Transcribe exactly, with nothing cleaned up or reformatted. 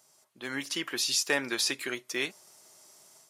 De multiples systèmes de sécurité